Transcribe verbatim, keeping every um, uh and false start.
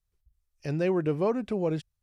and they were devoted to what is